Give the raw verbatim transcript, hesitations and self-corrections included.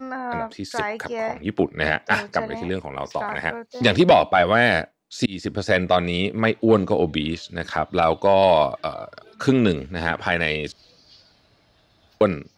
อันดับที่สิบครับของญี่ปุ่นนะฮะอ่ะกลับไปที่เรื่องของเราต่อนะฮะอย่างที่บอกไปว่า สี่สิบเปอร์เซ็นต์ ตอนนี้ไม่อ้วนก็ obese นะครับแล้วก็ครึ่งหนึ่งนะฮะภายในอ้วน